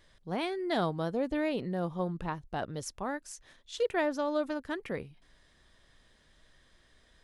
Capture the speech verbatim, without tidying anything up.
Land no, Mother, there ain't no home path about Miss Parks. She drives all over the country.